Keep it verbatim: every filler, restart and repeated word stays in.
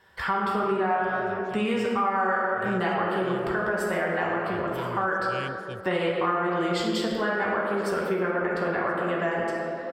Come to a meetup. These are networking with purpose. They are networking with heart. They are relationship-led networking. So if you've ever been to a networking event,